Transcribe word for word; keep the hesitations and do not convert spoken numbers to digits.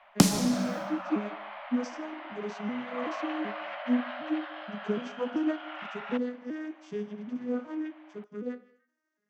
Nasıl burası mı burası? Bir karışma böyle, çok böyle şey gibi duruyor hani, çok böyle